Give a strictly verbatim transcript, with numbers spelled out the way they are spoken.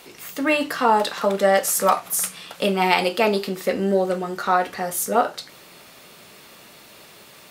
three card holder slots in there, and again you can fit more than one card per slot.